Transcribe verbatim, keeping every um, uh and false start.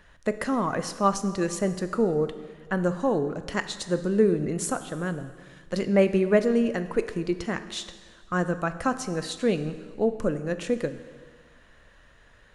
The car is fastened to the centre cord and the whole attached to the balloon in such a manner that it may be readily and quickly detached, either by cutting a string or pulling a trigger.